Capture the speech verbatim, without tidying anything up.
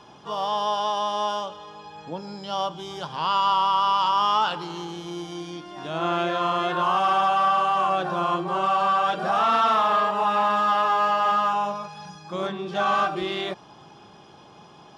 Punya Bihari Jai Radha Madhav Kunj Bihari.